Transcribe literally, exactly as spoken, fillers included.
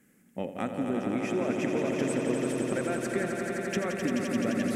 O akú väžu išlo a či bola v čase protestu prevádzke? Čo aktivisti Baňa